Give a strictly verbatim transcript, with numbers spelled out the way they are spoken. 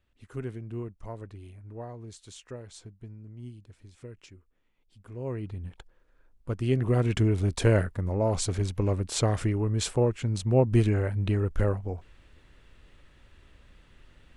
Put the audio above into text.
He could have endured poverty, and while this distress had been the meed of his virtue, he gloried in it. But the ingratitude of the Turk and the loss of his beloved Safie were misfortunes more bitter and irreparable.